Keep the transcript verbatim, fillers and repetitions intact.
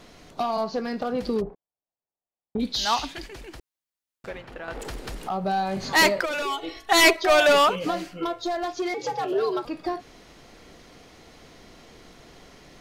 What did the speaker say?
Oh, siamo entrati tutti. No. Ancora entrato. Vabbè. Eccolo! Eccolo! Ma, ma c'è la silenziata blu, ma che cazzo?